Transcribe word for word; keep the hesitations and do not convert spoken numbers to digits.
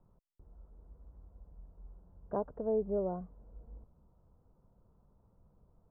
как твои дела